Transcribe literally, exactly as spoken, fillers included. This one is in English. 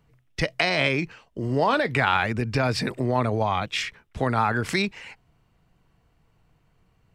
to A, want a guy that doesn't want to watch pornography,